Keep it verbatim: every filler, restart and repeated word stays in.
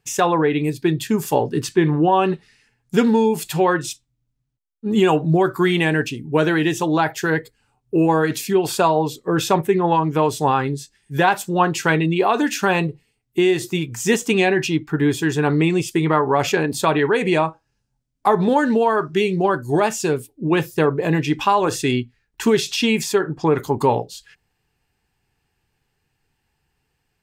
accelerating has been twofold. It's been one, the move towards, you know, more green energy, whether it is electric or it's fuel cells or something along those lines. That's one trend. And the other trend is the existing energy producers, and I'm mainly speaking about Russia and Saudi Arabia, are more and more being more aggressive with their energy policy to achieve certain political goals.